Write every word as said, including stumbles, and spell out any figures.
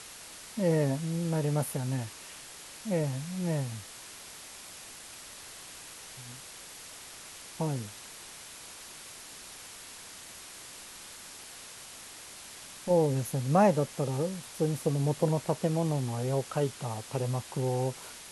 ええ、なりますよね。ええ、ねえ、はい。そうですね。前だったら普通にその元の建物の絵を描いた垂れ幕を